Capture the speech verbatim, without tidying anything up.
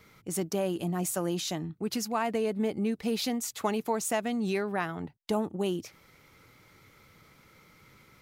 is a day in isolation, which is why they admit new patients twenty-four seven year-round. Don't wait.